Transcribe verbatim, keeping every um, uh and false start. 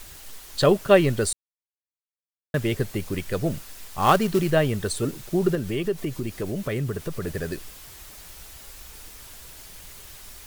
சௌகா என்ற சொல் வேகத்தை குறிக்கவும், ஆதிதுரிதா என்ற சொல் கூடுதல் வேகத்தை குறிக்கவும் பயன்படுத்தப்படுகிறது.